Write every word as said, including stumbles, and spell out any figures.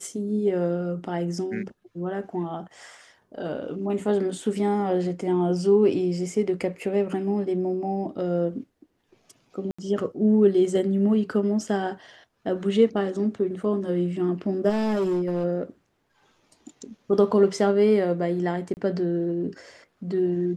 Si, heu, par Mmh. exemple, voilà quoi, heu, moi une fois je me souviens, heu, j'étais à un zoo et j'essayais de capturer vraiment les moments, heu, comment dire? Où les animaux ils commencent à à bouger. Par exemple, une fois on avait vu un panda et heu pendant qu'on l'observait, heu, bah, il arrêtait pas de de